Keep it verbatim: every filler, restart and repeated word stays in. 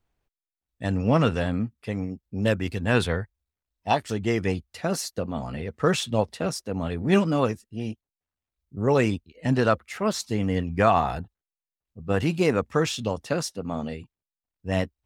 And one of them, King Nebuchadnezzar, actually gave a testimony, a personal testimony. We don't know if he really ended up trusting in God, but he gave a personal testimony that